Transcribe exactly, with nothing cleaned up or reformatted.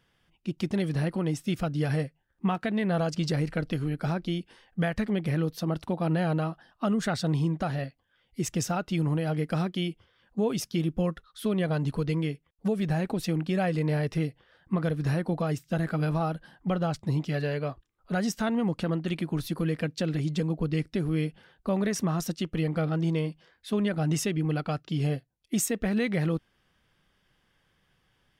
कि कितने विधायकों ने इस्तीफा दिया है। माकन ने नाराजगी जाहिर करते हुए कहा कि बैठक में गहलोत समर्थकों का न आना अनुशासनहीनता है। इसके साथ ही उन्होंने आगे कहा कि वो इसकी रिपोर्ट सोनिया गांधी को देंगे। वो विधायकों से उनकी राय लेने आए थे, मगर विधायकों का इस तरह का व्यवहार बर्दाश्त नहीं किया जाएगा। राजस्थान में मुख्यमंत्री की कुर्सी को लेकर चल रही जंग को देखते हुए कांग्रेस महासचिव प्रियंका गांधी ने सोनिया गांधी से भी मुलाकात की है। इससे पहले गहलोत